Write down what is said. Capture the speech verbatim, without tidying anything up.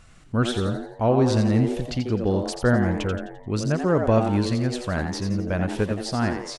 Mercer, always an indefatigable experimenter, was never above using his friends in the benefit of science.